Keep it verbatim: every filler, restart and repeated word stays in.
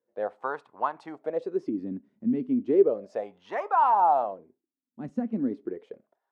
Their first one two finish of the season, and making J-Bone say, J-Bone! My second race prediction.